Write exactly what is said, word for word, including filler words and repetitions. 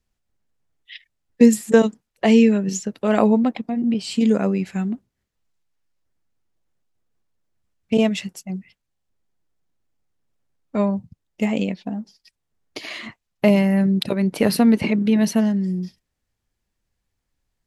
بالظبط. ايوه بالظبط، او هما كمان بيشيلوا قوي، فاهمه. هي مش هتسامح. اه، دي حقيقة فعلا. أم، طب انتي اصلا بتحبي مثلا